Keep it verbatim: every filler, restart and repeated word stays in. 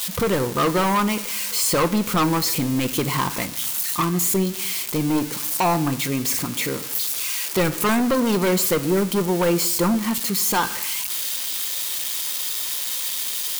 put a logo on it. Sobe Promos can make it happen. Honestly, they make all my dreams come true. They're firm believers that your giveaways don't have to suck